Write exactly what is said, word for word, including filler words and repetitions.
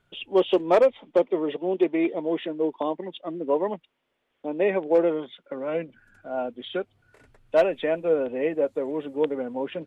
was submitted that there was going to be a motion of no confidence in the government, and they have worded it around uh, to suit that agenda today that there wasn't going to be a motion.